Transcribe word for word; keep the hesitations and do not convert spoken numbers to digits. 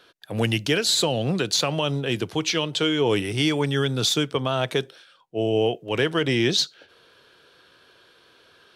And when you get a song that someone either puts you onto or you hear when you're in the supermarket or whatever it is,